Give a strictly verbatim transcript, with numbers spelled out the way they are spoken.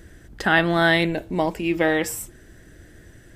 timeline, multiverse